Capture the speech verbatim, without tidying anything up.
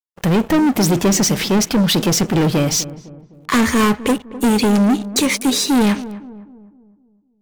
Τρίτον, με τις δικές σας ευχές και μουσικές επιλογές. Αγάπη, ειρήνη και ευτυχία.